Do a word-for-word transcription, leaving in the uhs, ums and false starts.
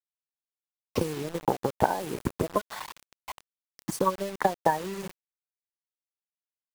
que viven en Bogotá y este tema son encantadísimos.